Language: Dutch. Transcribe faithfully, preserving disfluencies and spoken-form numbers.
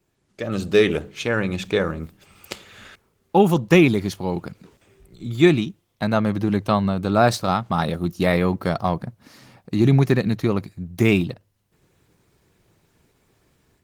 Kennis delen. Sharing is caring. Over delen gesproken. Jullie, en daarmee bedoel ik dan uh, de luisteraar, maar ja goed, jij ook, uh, Auke. Jullie moeten dit natuurlijk delen.